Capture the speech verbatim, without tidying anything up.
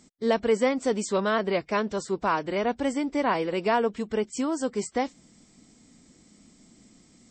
La presenza di sua madre accanto a suo padre rappresenterà il regalo più prezioso che Steph